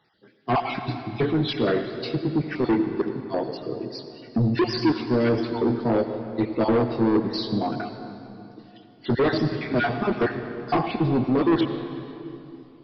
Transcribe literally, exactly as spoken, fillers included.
Options from different stripes typically trade with different volatilities, and this gives rise to what we call a volatility smile. For the S and P five hundred, options with lower